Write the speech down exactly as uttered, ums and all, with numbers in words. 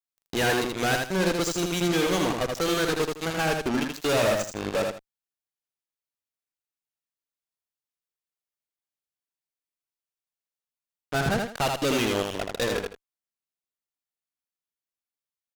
Yani Mert'in arabasını bilmiyorum ama Hasan'ın arabasına her türlü sığar aslında. Katlanıyor onlar, evet.